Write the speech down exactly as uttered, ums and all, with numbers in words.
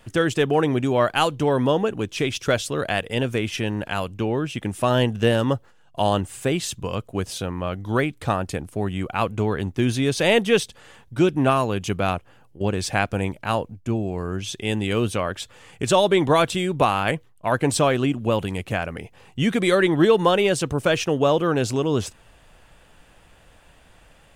Thursday morning, we do our Outdoor Moment with Chase Tressler at Innovation Outdoors. You can find them on Facebook with some uh, great content for you outdoor enthusiasts and just good knowledge about what is happening outdoors in the Ozarks. It's all being brought to you by Arkansas Elite Welding Academy. You could be earning real money as a professional welder in as little as